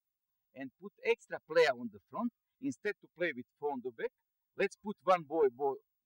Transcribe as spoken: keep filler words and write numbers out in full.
and put extra player on the front instead to play with four on the back. Let's put one boy, boy